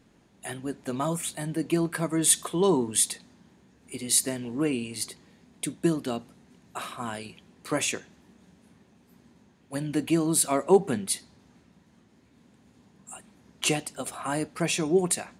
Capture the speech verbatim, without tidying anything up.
and with the mouth and the gill covers closed, it is then raised to build up a high pressure. When the gills are opened, a jet of high pressure water